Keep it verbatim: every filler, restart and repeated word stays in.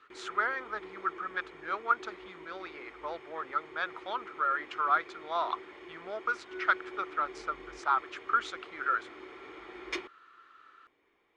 swearing that he would permit no one to humiliate well-born young men contrary to right and law. Eumolpus checked the threats of the savage persecutors.